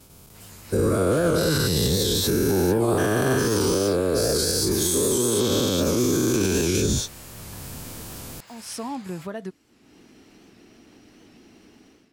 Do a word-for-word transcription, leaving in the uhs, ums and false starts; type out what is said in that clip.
Ensemble, voilà de